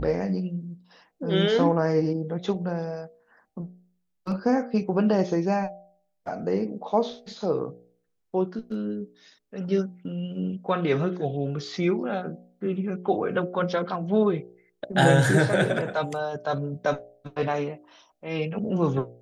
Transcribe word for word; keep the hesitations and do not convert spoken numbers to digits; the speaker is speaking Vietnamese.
bé nhưng ừ, sau Ừ. này nói chung là nó khác, khi có vấn đề xảy ra bạn đấy cũng khó xoay sở. Tôi cứ như ừ, quan điểm hơi cổ hủ một xíu là cứ như cụ ấy, đông con cháu càng vui. Thì mình cứ xác định là Ờ. tầm ờ, tầm tầm người này ê, nó cũng vừa vừa